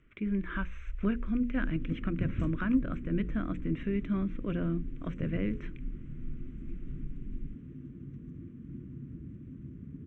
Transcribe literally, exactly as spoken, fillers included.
diesen Hass. Woher kommt der eigentlich? Kommt der vom Rand, aus der Mitte, aus den Feuilletons oder aus der Welt?